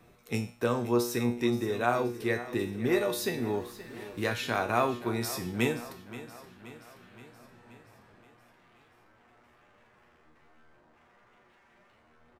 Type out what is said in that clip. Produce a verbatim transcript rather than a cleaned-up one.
Então você entenderá o que é temer ao Senhor e achará o conhecimento.